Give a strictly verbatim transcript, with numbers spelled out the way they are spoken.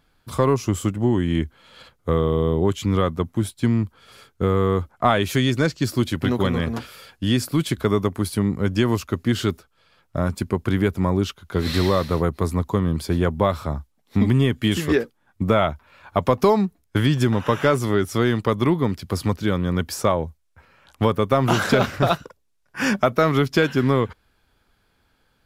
Хорошую судьбу и э, очень рад, допустим... Э, а, еще есть, знаешь, какие случаи прикольные? Ну-ка, ну-ка, ну. Есть случаи, когда, допустим, девушка пишет, э, типа, «Привет, малышка, как дела? Давай познакомимся, я Баха». Мне пишут. Да. А потом, видимо, показывает своим подругам, типа, смотри, он мне написал. Вот, а там же в чате... А там же в чате, ну...